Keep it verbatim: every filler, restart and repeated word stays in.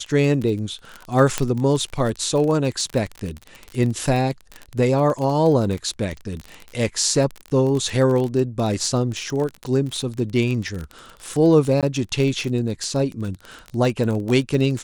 strandings are for the most part so unexpected. In fact, they are all unexpected, except those heralded by some short glimpse of the danger, full of agitation and excitement, like an awakening